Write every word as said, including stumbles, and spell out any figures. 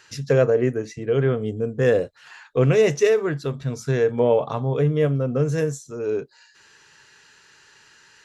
십자가 달리듯이 어려움이 있는데 언어의 잽을 좀 평소에 뭐 아무 의미 없는 넌센스